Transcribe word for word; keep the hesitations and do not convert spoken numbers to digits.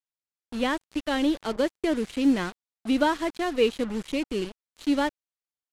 याच ठिकाणी अगस्त्य ऋषींना विवाहाच्या वेशभूषेतील शिवा